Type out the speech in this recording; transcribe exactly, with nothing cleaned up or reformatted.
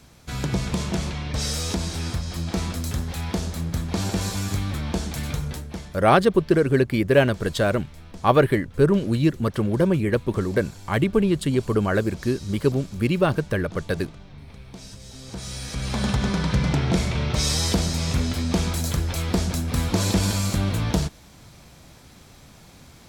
ராஜபுத்திரர்களுக்கு எதிரான பிரச்சாரம் அவர்கள் பெரும் உயிர் மற்றும் உடைமை இழப்புகளுடன் அடிபணியச் செய்யப்படும் அளவிற்கு மிகவும் விரிவாகத் தள்ளப்பட்டது.